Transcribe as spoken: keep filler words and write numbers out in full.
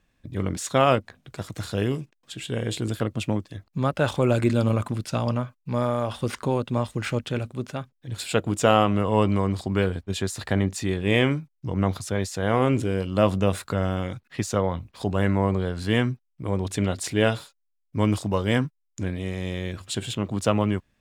ניהול המשחק, לקחת אחריות, אני חושב שיש לזה חלק משמעותי. מה אתה יכול להגיד לנו על הקבוצה העונה? מה החוזקות, מה החולשות של הקבוצה? אני חושב שהקבוצה מאוד מאוד מחוברת, זה שיש שחקנים צעירים, באמנם חסרי ניסיון, זה לאו דווקא חיסרון. מחוברים מאוד רעבים, מאוד רוצים להצליח, מאוד מחוברים, ואני חושב שיש לנו קבוצה מאוד מיוחדת.